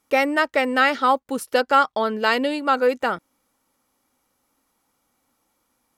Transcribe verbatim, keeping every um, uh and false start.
केन्ना केन्नाय हांव पुस्तकां ऑनलायनूय मागयतां.